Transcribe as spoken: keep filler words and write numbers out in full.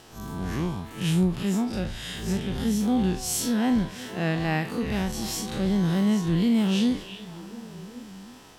Je vous présente, vous êtes le président de Sirène, euh, la coopérative citoyenne rennaise de l'énergie.